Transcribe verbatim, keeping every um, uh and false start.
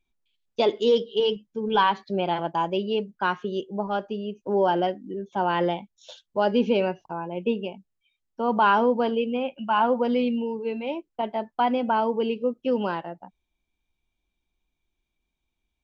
चल एक एक तू लास्ट मेरा बता दे, ये काफी बहुत ही वो वाला सवाल है, बहुत ही फेमस सवाल है, ठीक है। तो बाहुबली ने बाहुबली मूवी में कटप्पा ने बाहुबली को क्यों मारा था?